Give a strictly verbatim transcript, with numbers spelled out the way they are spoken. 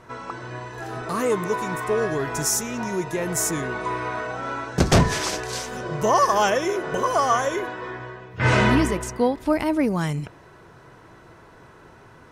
I am looking forward to seeing you again soon. Bye! Bye! Music school for everyone.